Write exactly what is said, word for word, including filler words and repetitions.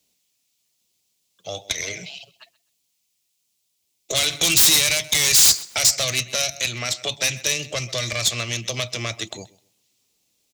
Okey. ¿Cuál considera que es hasta ahorita el más potente en cuanto al razonamiento matemático?